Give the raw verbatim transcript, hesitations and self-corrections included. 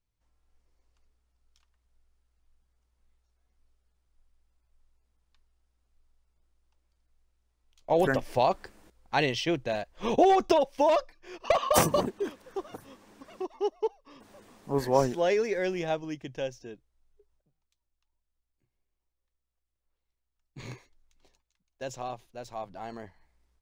Oh, what the fuck? I didn't shoot that. Oh, what the fuck? It was white. Slightly early, heavily contested. That's Hoff. That's Hoff Dimer.